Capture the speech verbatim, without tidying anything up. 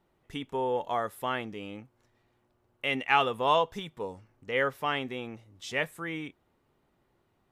people are finding, and out of all people, they are finding Jeffrey